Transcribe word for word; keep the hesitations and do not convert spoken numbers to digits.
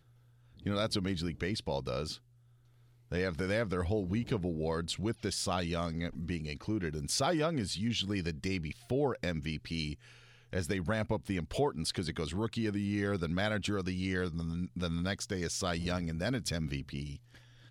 You know, that's what Major League Baseball does. They have they have their whole week of awards with the Cy Young being included. And Cy Young is usually the day before M V P as they ramp up the importance because it goes Rookie of the Year, then Manager of the Year, then, then the next day is Cy Young, and then it's M V P.